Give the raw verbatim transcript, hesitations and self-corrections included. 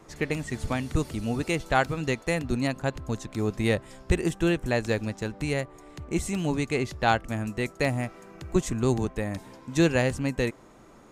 इसकी rating six point two की। Movie के स्टार्ट में हम देखते हैं दुनिया खत्म हो चुकी होती है, फिर स्टोरी फ्लैशबैक में चलती है। इसी मूवी के स्टार्ट में हम देखते हैं कुछ लोग होते हैं जो रहस्यमय तरीके